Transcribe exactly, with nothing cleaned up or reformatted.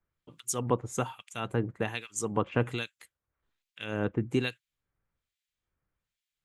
بتظبط الصحة بتاعتك، بتلاقي حاجة بتظبط شكلك، آه تدي لك.